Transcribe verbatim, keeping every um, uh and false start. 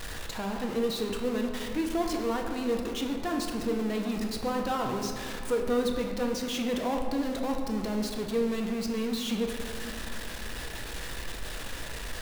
Her, an innocent woman, who thought it likely enough that she had danced with him in their youth at Spy Darlings, for at those big dances she had often and often danced with young men whose names she had